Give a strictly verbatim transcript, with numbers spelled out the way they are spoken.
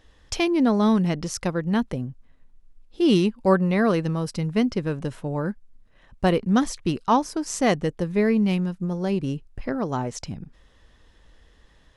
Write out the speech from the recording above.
Tanyaan alone had discovered nothing. He, ordinarily the most inventive of the four, but it must be also said that the very name of Milady paralyzed him.